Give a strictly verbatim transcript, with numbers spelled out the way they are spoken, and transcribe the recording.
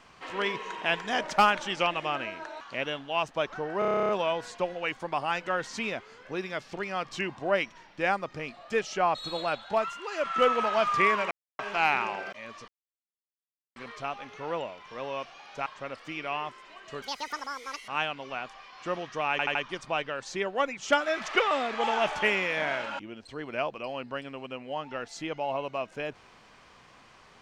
Three, and that time she's on the money. And then lost by Carrillo, stolen away from behind. Garcia leading a three on two break. Down the paint, dish off to the left. Butts, layup good with the left hand and a foul. And it's a up top and Carrillo. Carrillo up top trying to feed off. High on the left. Dribble drive, gets by Garcia. Running shot, and it's good with the left hand. Even a three would help, but only bringing it within one. Garcia ball held about fed.